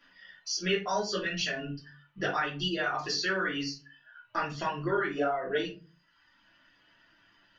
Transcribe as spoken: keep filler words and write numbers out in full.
Smith also mentioned the idea of a series on Fangoria Rate.